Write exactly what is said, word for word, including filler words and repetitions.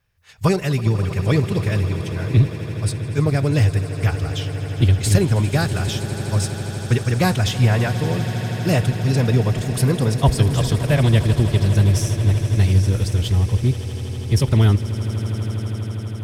Vajon elég jó vagyok-e? Vajon tudok-e elég jól csinálni? Uh-huh. Az önmagában lehet egy gátlás. Igen. És szerintem ami gátlás, az, vagy, vagy a gátlás hiányától lehet, hogy, hogy az ember jobban tud fókuszálni. Nem tudom, ez abszolút, abszolút. Hát erre mondják, hogy a túlképzett zenésznek nehéz ösztönösen alkotni. Én szoktam olyan